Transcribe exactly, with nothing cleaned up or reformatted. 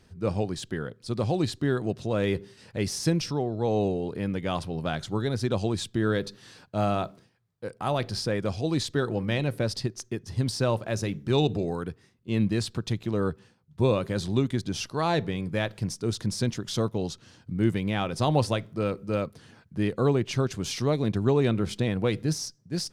the Holy Spirit. So the Holy Spirit will play a central role in the Gospel of Acts. We're going to see the Holy Spirit, uh, I like to say the Holy Spirit will manifest his, it, himself as a billboard in this particular book, as Luke is describing that con- those concentric circles moving out. It's almost like the the the early church was struggling to really understand, wait, this this